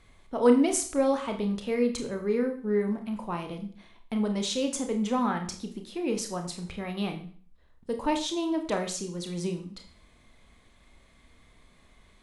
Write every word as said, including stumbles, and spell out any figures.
But when Miss Brill had been carried to a rear room and quieted, and when the shades had been drawn to keep the curious ones from peering in, the questioning of Darcy was resumed.